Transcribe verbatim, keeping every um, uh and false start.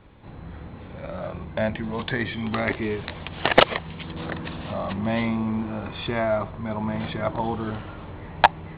um, anti-rotation bracket, uh, main uh, shaft, metal main shaft holder.